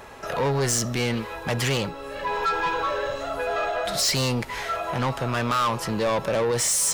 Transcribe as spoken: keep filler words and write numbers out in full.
always been my dream to sing and open my mouth in the opera. I was